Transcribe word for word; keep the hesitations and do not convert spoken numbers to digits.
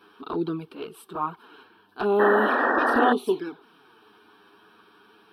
udomiteljstva. Uh, koje su usluge?